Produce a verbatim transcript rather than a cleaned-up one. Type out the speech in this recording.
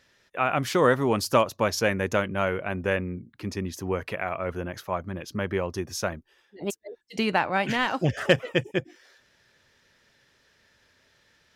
I'm sure everyone starts by saying they don't know and then continues to work it out over the next five minutes. Maybe I'll do the same. I need to do that right now.